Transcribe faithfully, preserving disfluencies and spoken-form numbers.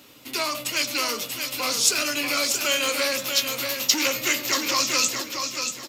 The prisoners, the Saturday night's main event to the Victor Contest.